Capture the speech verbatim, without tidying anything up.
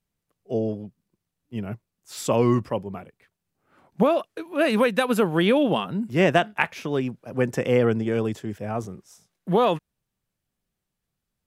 all, you know, so problematic. Well, wait, wait, that was a real one? Yeah, that actually went to air in the early two thousands. Well,